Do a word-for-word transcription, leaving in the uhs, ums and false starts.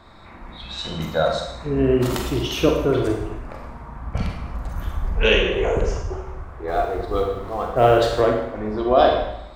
Cindy does. Uh, he's chopped, doesn't he? There he goes. Yeah, he's working fine. Oh, that's great. And he's away.